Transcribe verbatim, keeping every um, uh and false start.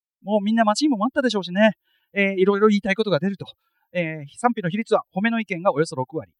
もうみんな待ちにも待ったでしょうしね、えー、いろいろ言いたいことが出ると。えー、賛否の比率は褒めの意見がおよそろくわり、